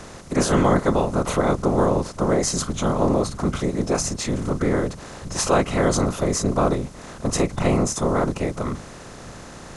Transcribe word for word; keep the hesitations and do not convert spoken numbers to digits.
It is remarkable that throughout the world, the races which are almost completely destitute of a beard dislike hairs on the face and body, and take pains to eradicate them.